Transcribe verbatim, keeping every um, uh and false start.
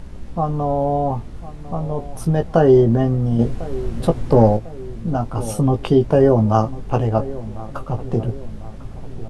あのーあの、冷たい麺に、ちょっと、なんか酢の効いたようなタレがかかってる